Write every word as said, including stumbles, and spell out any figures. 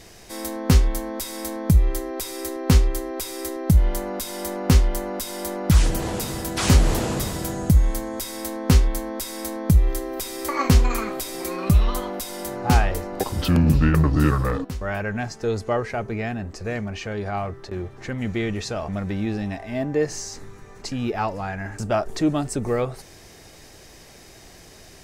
To the end of the internet. We're at Ernesto's Barbershop again, and today I'm going to show you how to trim your beard yourself. I'm going to be using an Andis T outliner. It's about two months of growth.